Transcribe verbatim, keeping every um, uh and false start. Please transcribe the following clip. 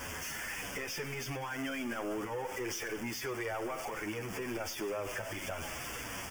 Ese mismo año inauguró el servicio de agua corriente en la ciudad capital.